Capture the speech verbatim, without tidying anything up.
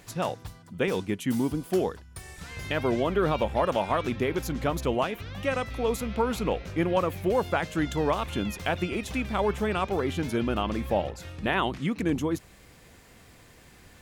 help. They'll get you moving forward. Ever wonder how the heart of a Harley-Davidson comes to life? Get up close and personal in one of four factory tour options at the H D Powertrain operations in Menomonee Falls. Now you can enjoy